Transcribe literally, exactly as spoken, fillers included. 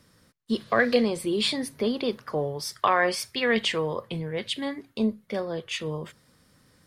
The organization's stated goals are spiritual enrichment, intellectual